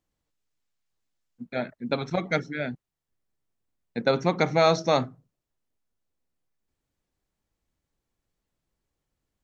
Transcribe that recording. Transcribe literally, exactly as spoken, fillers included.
انت انت بتفكر فيها، انت بتفكر فيها يا اسطى.